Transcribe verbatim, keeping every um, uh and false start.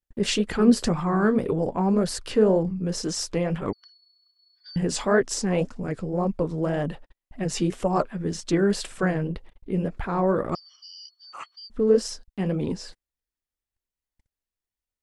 If she comes to harm, it will almost kill Missus Stanhope." His heart sank like a lump of lead as he thought of his dearest friend in the power of scrupulous enemies.